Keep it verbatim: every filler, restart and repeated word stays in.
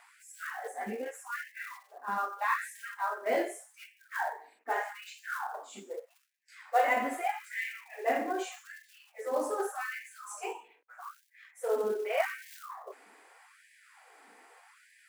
As earlier soil uh, black soil are well suited to the cultivation of sugarcane. But at the same time, remember sugarcane is also a soil exhausting crop. So therefore,